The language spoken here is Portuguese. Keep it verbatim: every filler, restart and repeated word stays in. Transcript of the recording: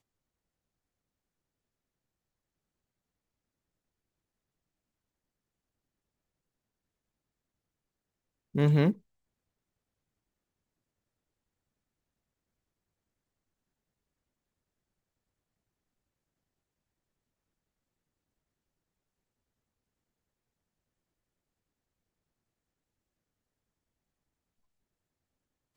Uhum.